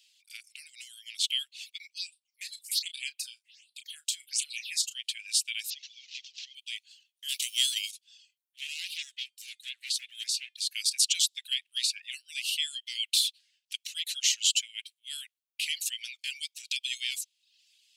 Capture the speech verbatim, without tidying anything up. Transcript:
I don't even know where I want to start. Um, well, maybe we can add to the part two, because there's a history to this that I think a lot of people probably aren't aware of. When I hear about the Great Reset, or I see it discussed, it's just the Great Reset. You don't really hear about the precursors to it, where it came from, and, and what the W E F